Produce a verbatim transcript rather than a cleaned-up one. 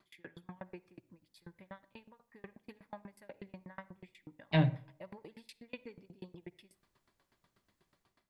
konuşuyoruz, muhabbet etmek için falan. E bakıyorum telefon mesela elinden düşmüyor. Evet. E bu ilişkileri de dediğin gibi